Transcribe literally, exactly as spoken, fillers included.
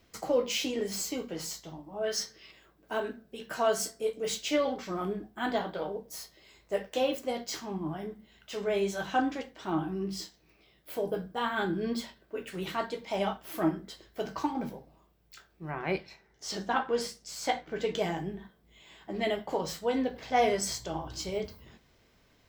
It's called Sheila's Superstars um, because it was children and adults that gave their time to raise a hundred pounds for the band, which we had to pay up front for the carnival. Right. So that was separate again. And then, of course, when the players started,